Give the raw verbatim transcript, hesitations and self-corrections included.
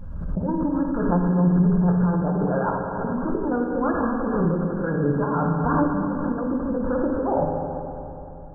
Mental health professionals who can't find anywhere else, including those who aren't actively looking for a new job, but looking for the perfect role.